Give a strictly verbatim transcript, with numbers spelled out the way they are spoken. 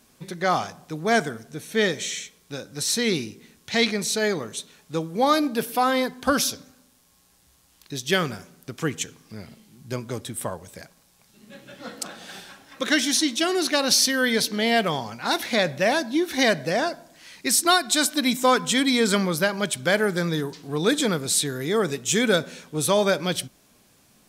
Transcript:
to God. The weather, the fish, the, the sea, pagan sailors. The one defiant person is Jonah, the preacher. No, don't go too far with that. Because you see, Jonah's got a serious mad on. I've had that. You've had that. It's not just that he thought Judaism was that much better than the religion of Assyria, or that Judah was all that much